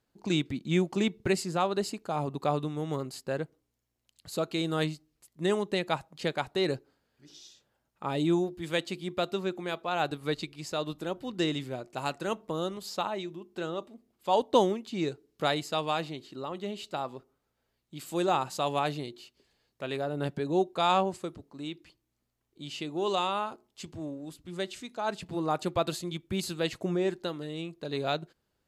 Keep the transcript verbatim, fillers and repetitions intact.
clipe. E o clipe precisava desse carro, do carro do meu mano, entendeu? Só que aí nós nenhum tinha, tinha carteira. Vixe. Aí o Pivete aqui, pra tu ver como é a parada, o Pivete aqui saiu do trampo dele, viado. Tava trampando, saiu do trampo. Faltou um dia pra ir salvar a gente, lá onde a gente tava. E foi lá salvar a gente. Tá ligado? Nós pegou o carro, foi pro clipe. E chegou lá, tipo, os pivetes ficaram. Tipo, lá tinha um patrocínio de pizza, os pivetes comeram também, tá ligado?